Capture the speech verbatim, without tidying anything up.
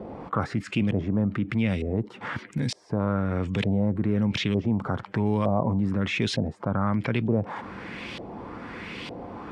klasickým režimem pípni a jeď. V Brně, kdy jenom přiložím kartu a o nic dalšího se nestarám. Tady bude